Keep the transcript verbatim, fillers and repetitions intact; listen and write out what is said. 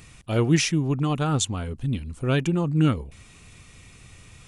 I wish you would not ask my opinion, for I do not know.